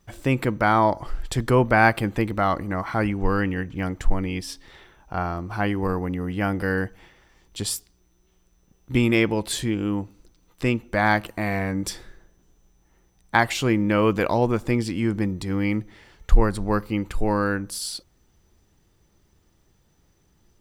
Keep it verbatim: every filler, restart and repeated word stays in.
think about, to go back and think about, you know, how you were in your young twenties, um, how you were when you were younger, just being able to think back and actually know that all the things that you've been doing towards working towards